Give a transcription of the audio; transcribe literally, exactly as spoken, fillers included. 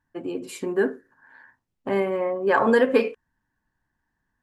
diye düşündüm. Ee, ya onları pek